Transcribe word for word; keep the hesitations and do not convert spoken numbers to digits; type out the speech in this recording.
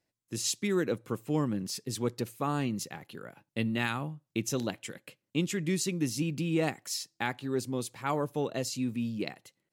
The spirit of performance is what defines Acura, and now it's electric. Introducing the Z D X, Acura's most powerful S U V yet.